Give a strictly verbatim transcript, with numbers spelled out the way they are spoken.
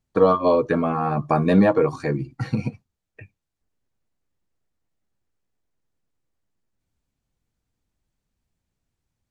Otro tema pandemia, pero heavy.